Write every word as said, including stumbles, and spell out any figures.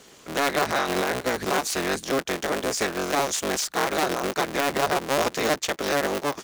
डेगा England के खिलाफ series जो टी ट्वेंटी सीरीज है उसमें स्कॉट का नाम कर दिया गया है। बहुत ही अच्छे प्लेयर उनको